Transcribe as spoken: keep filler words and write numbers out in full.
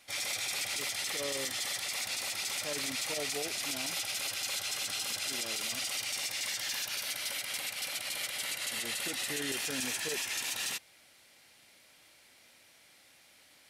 It's uh, charging twelve volts now. Let's see that or not. There's a switch here, you turn the switch